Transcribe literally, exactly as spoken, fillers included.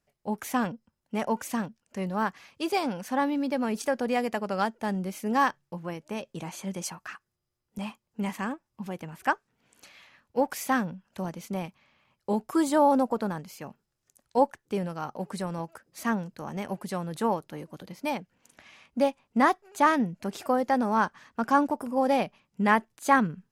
奥さんね、奥さんというのは以前空耳でも一度取り上げたことがあったんですが、覚えていらっしゃるでしょうかね。皆さん覚えてますか？奥さんとはですね、屋上のことなんですよ。奥っていうのが屋上の奥、さんとはね、屋上の上ということですね。で、なっちゃんと聞こえたのは、まあ、韓国語でなっちゃん